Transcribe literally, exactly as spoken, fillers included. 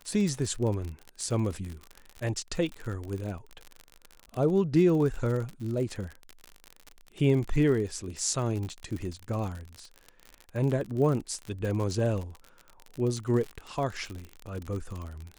Seize this woman, some of you, and take her without. I will deal with her later." He imperiously signed to his guards, and at once the demoiselle was gripped harshly by both arms.